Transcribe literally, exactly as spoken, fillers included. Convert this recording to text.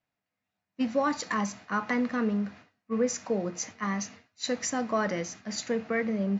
We watch as up-and-coming Rhys courts as Shiksa goddess, a stripper named